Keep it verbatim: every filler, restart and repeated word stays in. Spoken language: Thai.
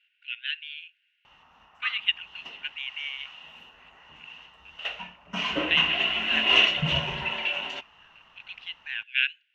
ก่อนหน้านี้ก็ยังเห็นทำตัวปกติดีไม่รู้ว่าแล้วก็คิดแบบนั้น